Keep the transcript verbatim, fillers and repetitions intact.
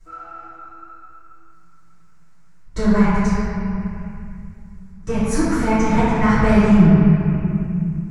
Direkt. Der Zug fährt direkt nach Berlin.